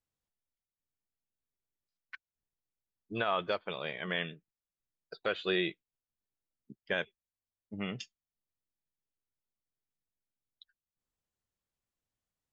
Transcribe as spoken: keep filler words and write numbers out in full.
No, definitely. I mean, especially get. Mhm.